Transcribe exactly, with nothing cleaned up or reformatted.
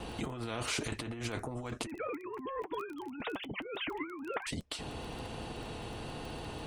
aux Arches était déjà convoité.